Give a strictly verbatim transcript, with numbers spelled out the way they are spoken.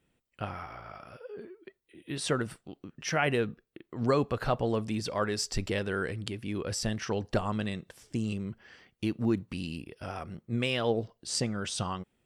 uh, sort of try to rope a couple of these artists together and give you a central dominant theme, it would be um, male singer-songwriter.